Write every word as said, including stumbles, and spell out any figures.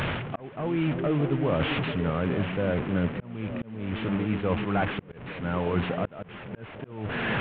Are, are we over the worst? You know, is there, you know, can we can we sort of ease off, relax a bit now, or is are, are there still